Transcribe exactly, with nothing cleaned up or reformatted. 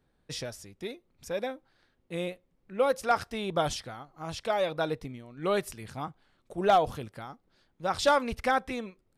שעשיתי, בסדר? לא הצלחתי בהשקעה, ההשקעה ירדה לטמיון, לא הצליחה, כולה או חלקה, ועכשיו נתקעתי עם